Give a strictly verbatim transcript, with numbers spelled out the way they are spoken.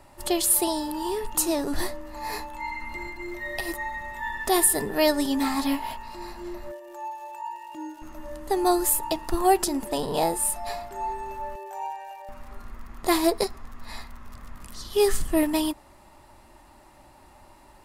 After seeing you two, it doesn't really matter. The most important thing is that you've remained